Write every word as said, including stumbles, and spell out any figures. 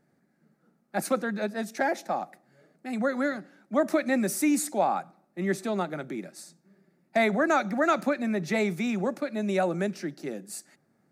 That's what they're, it's trash talk. Man, we're, we're, we're putting in the C squad, and you're still not going to beat us. Hey, we're not, we're not putting in the J V. We're putting in the elementary kids.